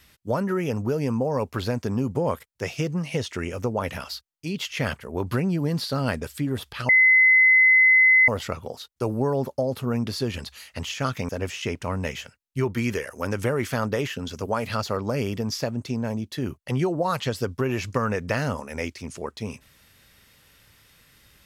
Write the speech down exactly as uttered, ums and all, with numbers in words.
Wondery and William Morrow present the new book, The Hidden History of the White House. Each chapter will bring you inside the fierce power struggles, the world-altering decisions, and shocking that have shaped our nation. You'll be there when the very foundations of the White House are laid in seventeen ninety-two, and you'll watch as the British burn it down in eighteen fourteen.